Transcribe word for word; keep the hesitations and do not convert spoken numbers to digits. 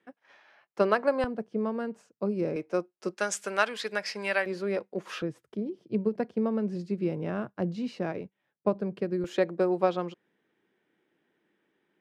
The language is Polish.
to nagle miałam taki moment, ojej, to, to ten scenariusz jednak się nie realizuje u wszystkich i był taki moment zdziwienia, a dzisiaj, po tym, kiedy już jakby uważam, że